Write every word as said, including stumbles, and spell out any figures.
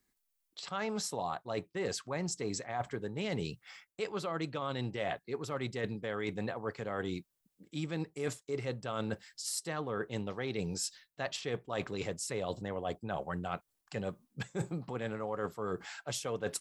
time slot like this, Wednesdays after the nanny, it was already gone and dead. It was already dead and buried. The network had already, even if it had done stellar in the ratings, that ship likely had sailed and they were like, no, we're not going to put in an order for a show that's